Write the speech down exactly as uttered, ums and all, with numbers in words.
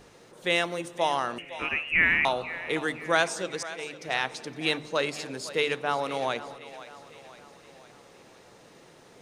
family farm, a regressive estate tax to be in place in the state of Illinois.